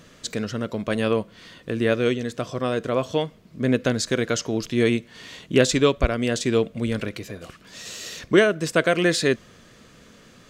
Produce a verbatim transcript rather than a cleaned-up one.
que nos han acompañado el día de hoy en esta jornada de trabajo. Benetan eskerrik asko guztioi, y ha sido, para mí ha sido muy enriquecedor. Voy a destacarles eh,